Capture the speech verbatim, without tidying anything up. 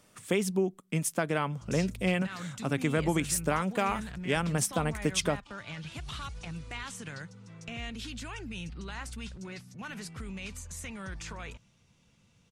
Facebook, Instagram, LinkedIn a taky webových stránkách jan mestanek tečka com. And he joined me last week with one of his crewmates, singer Troy